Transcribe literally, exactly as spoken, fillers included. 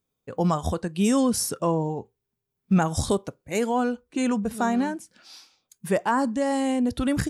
או מערכות הגיוס, או מערכות הפיירול, כאילו בפייננס, ועד נתונים